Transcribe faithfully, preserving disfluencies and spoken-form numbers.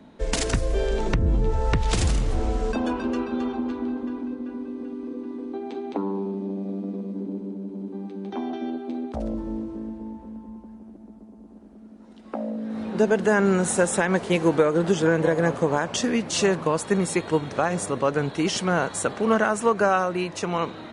Dobar dan, sa sajma knjiga u Beogradu želim Dragana Kovačević. Gost emisije Klub dva je Slobodan Tišma, sa puno razloga, ali ćemo